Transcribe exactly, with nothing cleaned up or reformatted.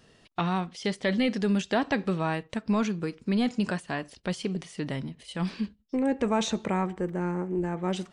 А все остальные, ты думаешь, да, так бывает, так может быть. Меня это не касается. Спасибо, до свидания. Все. Ну, это ваша правда, да, да, ваш,